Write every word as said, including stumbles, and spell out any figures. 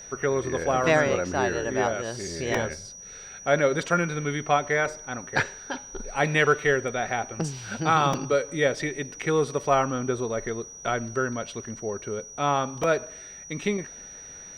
for Killers yeah. of the Flower Moon. Very excited about yes. this. Yes. yes. I know. This turned into the movie podcast. I don't care. I never care that that happens. Um, but yes, it, it, Killers of the Flower Moon does look like it. I'm very much looking forward to it. Um, but in King,